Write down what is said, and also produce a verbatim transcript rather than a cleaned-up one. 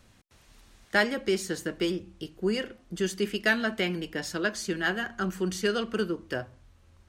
Talla peces de pell i cuir justificant la tècnica seleccionada en funció del producte.